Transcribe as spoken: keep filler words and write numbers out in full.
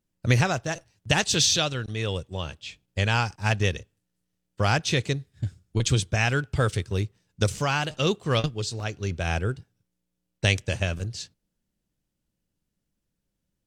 I mean, how about that? That's a Southern meal at lunch, and I, I did it. Fried chicken, which was battered perfectly. The fried okra was lightly battered. Thank the heavens.